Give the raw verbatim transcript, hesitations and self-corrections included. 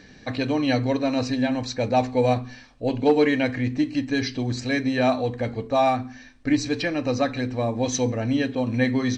Македонија Гордана Силјановска-Давкова одговори на критиките што уследија откако таа присвечената заклетва во собранието не го